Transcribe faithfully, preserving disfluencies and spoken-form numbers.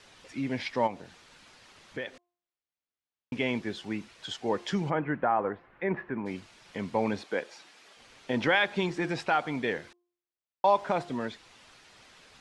it's even stronger. Bet game this week to score two hundred dollars instantly in bonus bets. And DraftKings isn't stopping there. All customers